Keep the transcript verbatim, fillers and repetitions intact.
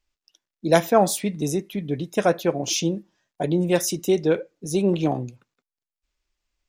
Il a fait ensuite des études de littérature en Chine à l'université de Zhejiang.